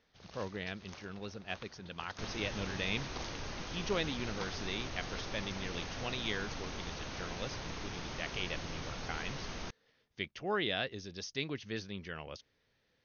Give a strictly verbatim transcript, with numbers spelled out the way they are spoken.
program in journalism, ethics, and democracy at Notre Dame. He joined the university after spending nearly twenty years working as a journalist, including a decade at the New York Times. Victoria is a distinguished visiting journalist.